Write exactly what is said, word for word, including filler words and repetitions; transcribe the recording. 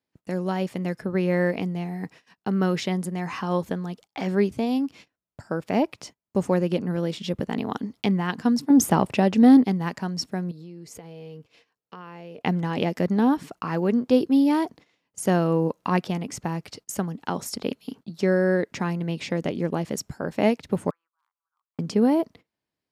their life and their career and their emotions and their health and like everything perfect before they get in a relationship with anyone. And that comes from self-judgment, and that comes from you saying, I am not yet good enough. I wouldn't date me yet, so I can't expect someone else to date me. You're trying to make sure that your life is perfect before you get into it.